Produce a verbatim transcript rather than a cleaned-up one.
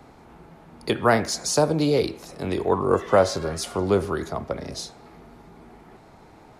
It ranks seventy-eighth in the order of precedence for livery companies.